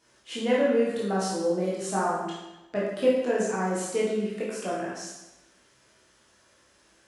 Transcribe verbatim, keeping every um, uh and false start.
She never moved a muscle or made a sound, but kept those eyes steadily fixed on us.